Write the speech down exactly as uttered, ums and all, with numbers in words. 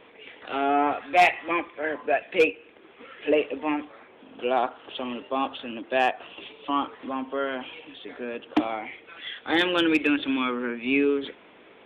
Uh, back bumper, back plate, plate the bump, block some of the bumps in the back. Front bumper, it's a good car. I am going to be doing some more reviews